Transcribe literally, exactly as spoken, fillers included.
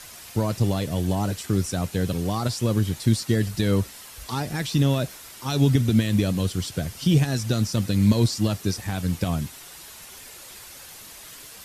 brought to light a lot of truths out there that a lot of celebrities are too scared to do. I actually, you know what? I will give the man the utmost respect. He has done something most leftists haven't done.